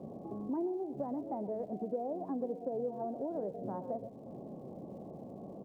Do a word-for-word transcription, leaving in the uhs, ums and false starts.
My name is Brenna Fender, and today I'm going to show you how an order is processed